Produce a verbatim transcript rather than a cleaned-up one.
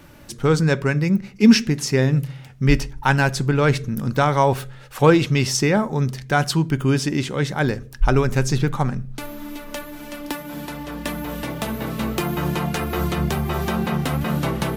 Personal Branding im Speziellen mit Anna zu beleuchten. Und darauf freue ich mich sehr und dazu begrüße ich euch alle. Hallo und herzlich willkommen.